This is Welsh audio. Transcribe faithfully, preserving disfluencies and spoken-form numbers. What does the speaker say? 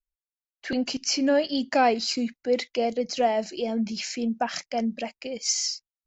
Dwi'n cytuno i gau llwybr ger y dref i amddiffyn bachgen bregus.